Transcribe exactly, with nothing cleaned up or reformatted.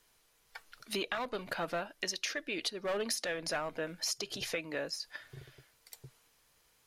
The album cover is a tribute to the Rolling Stones album "Sticky Fingers".